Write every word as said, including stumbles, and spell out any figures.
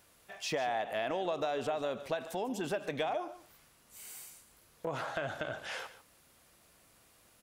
Snapchat and all of those other platforms. Is that the go?